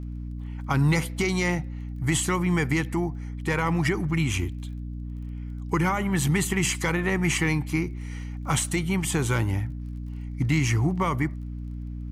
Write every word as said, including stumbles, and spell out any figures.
a nechtěně vyslovíme větu, která může ublížit. Odháním z mysli škaredé myšlenky a stydím se za ně. Když huba vyp...